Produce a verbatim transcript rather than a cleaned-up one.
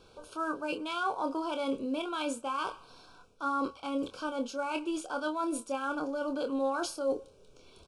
for right now, I'll go ahead and minimize that um, and kind of drag these other ones down a little bit more so